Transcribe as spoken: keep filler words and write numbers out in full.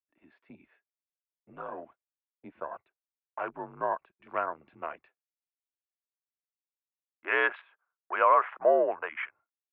his teeth. No, he thought. I will not drown tonight. Yes, we are a small nation,